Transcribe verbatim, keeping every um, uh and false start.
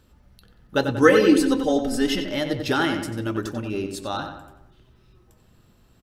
We've got the Braves in the pole position and the Giants in the number twenty-eight spot.